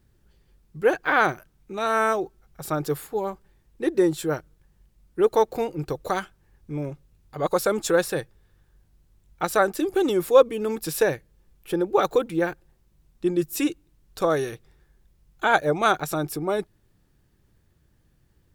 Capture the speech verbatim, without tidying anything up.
Bere a na asantefoɔ ne danhyira rekɔko ntɔkwa no, abakɔsɛm kyerɛ sɛ, asante mpanimfoɔ binom te sɛ Tweneboa Akosua de ne ti tɔeɛ a ɛmaa asanteman